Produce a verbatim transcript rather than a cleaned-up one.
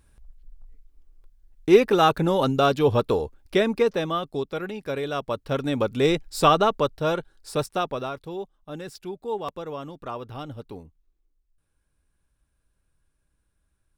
એક લાખનો અંદાજો હતો કેમ કે તેમાં કોતરણી કરેલા પથ્થરને બદલે સાદા પથ્થર, સસ્તા પદાર્થો અને સ્ટુકો વાપરવાનું પ્રાવધાન હતું.